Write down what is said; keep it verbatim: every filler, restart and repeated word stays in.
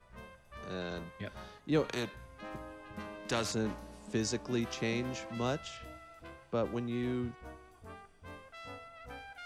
And, yep. you know, it doesn't physically change much, but when you